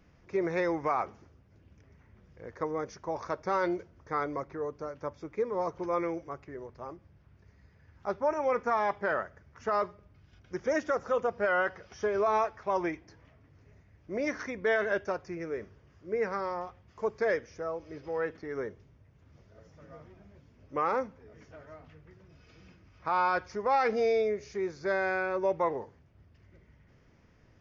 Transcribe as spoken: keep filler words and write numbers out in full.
פסוקים ה' וו'. כמובן שכל חתן כאן מכיר את הפסוקים, אבל כולנו מכירים אותם. אז בואו נראה את הפרק. עכשיו, לפני שתתחיל את הפרק, שאלה כללית. מי חיבר את התהילים? מי הכותב של מזמורי תהילים? מה? התשובה היא שזה לא ברור.